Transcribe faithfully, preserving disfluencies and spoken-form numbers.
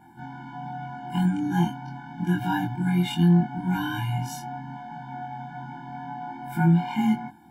and let the vibration rise from head